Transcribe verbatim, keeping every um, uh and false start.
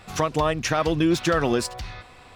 Frontline Travel News journalist